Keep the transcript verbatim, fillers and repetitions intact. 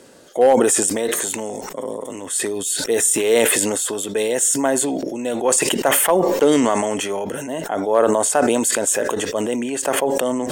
cobra esses médicos no, nos seus P S Fs, nos seus U B S, mas o, o negócio é que está faltando a mão de obra, né? Agora nós sabemos que nessa época de pandemia está faltando